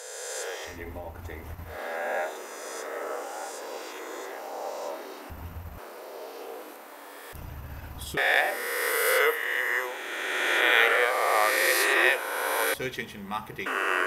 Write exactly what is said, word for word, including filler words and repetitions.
in your marketing. So, search engine marketing.